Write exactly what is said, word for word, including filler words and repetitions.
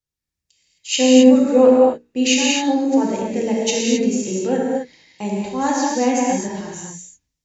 Sherwood Road, Bishan Home for the Intellectually Disabled, and Tuas West Underpass.